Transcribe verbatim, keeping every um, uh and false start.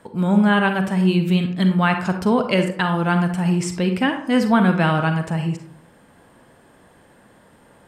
Mō ngā rangatahi event in Waikato as our rangatahi speaker is one of our rangatahi